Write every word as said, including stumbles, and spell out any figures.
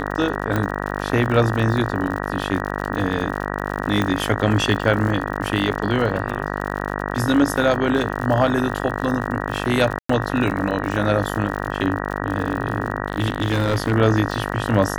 Yani şey biraz benziyor tabii. Şey, e, neydi? Şaka mı şeker mi bir şey yapılıyor ya. Biz de mesela böyle mahallede toplanıp şey yaptığımı hatırlıyorum. Ben o jenerasyonu şey e, jenerasyonu biraz yetişmiştim aslında.